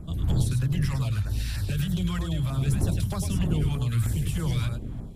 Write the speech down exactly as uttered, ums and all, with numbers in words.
en ce début de journal. La ville de Mauléon va investir trois cent mille euros dans le futur